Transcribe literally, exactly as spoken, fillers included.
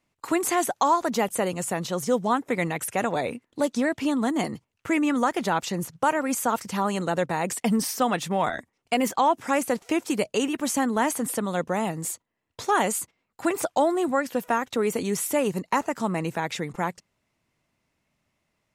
Quince has all the jet-setting essentials you'll want for your next getaway, like European linen, premium luggage options, buttery soft Italian leather bags, and so much more. And is all priced at fifty to eighty percent less than similar brands. Plus, Quince only works with factories that use safe and ethical manufacturing practices.